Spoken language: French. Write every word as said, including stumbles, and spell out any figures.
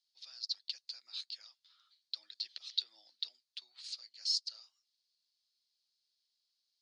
Province de Catamarca, dans le département d'Antofagasta.